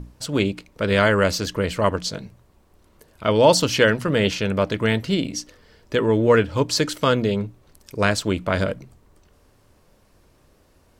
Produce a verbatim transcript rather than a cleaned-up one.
last week by the IRS's Grace Robertson. I will also share information about the grantees that were awarded Hope six funding last week by H U D.